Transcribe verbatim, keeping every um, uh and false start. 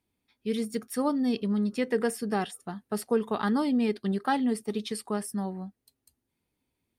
Юрисдикционные иммунитеты государства, поскольку оно имеет уникальную историческую основу.